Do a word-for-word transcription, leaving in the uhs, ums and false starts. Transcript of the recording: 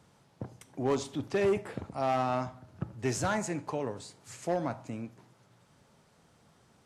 was to take uh, designs and colors, formatting